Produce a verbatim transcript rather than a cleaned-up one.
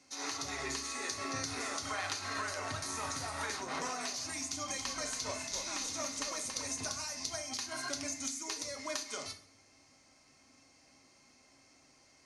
Trees till they whisper, trees turn to whisper. It's the high plains drifter, Mister Suit here with them.